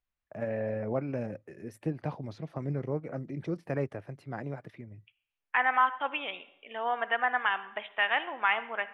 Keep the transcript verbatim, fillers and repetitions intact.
آه ولا ستيل تاخد مصروفها من الراجل؟ أم- انت قلت ثلاثة، فانت مع انهي واحدة فيهم يعني؟ انا مع الطبيعي، اللي هو ما دام انا مع بشتغل ومعايا مرتب